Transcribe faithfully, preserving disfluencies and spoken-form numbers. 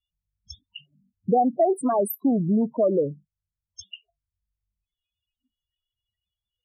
Dem paint my school blue color.